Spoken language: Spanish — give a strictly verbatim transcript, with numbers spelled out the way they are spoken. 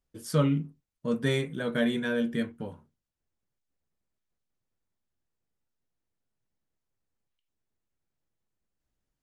¿El sol o D, la ocarina del tiempo?